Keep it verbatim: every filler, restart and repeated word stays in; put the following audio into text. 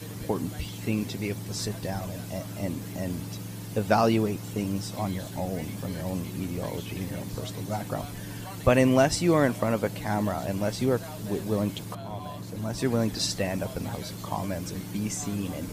important thing to be able to sit down and, and, and evaluate things on your own, from your own ideology and your own personal background. But unless you are in front of a camera, unless you are w- willing to comment, unless you're willing to stand up in the House of Commons and be seen and